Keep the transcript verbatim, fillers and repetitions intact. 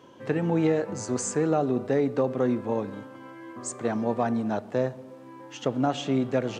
Тримує зусилля людей доброї волі, спрямовані на те, щоб в нашій державі